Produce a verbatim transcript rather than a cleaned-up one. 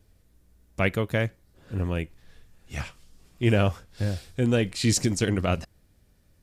bike okay? And I'm like, yeah, you know, yeah. And like, she's concerned about that.